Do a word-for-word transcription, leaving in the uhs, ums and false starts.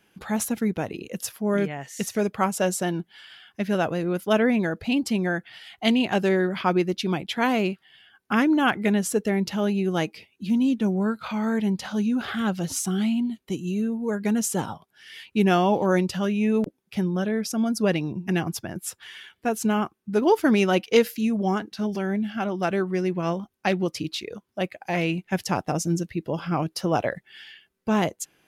impress everybody. It's for, yes. it's for the process. And I feel that way with lettering or painting or any other hobby that you might try. I'm not going to sit there and tell you like, you need to work hard until you have a sign that you are going to sell, you know, or until you can letter someone's wedding announcements. That's not the goal for me. Like, if you want to learn how to letter really well, I will teach you. Like, I have taught thousands of people how to letter, but